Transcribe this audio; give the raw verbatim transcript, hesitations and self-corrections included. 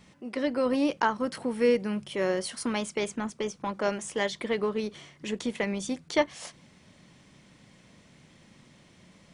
Grégory a retrouvé donc euh, sur son MySpace, myspace point com slash Grégory, je kiffe la musique.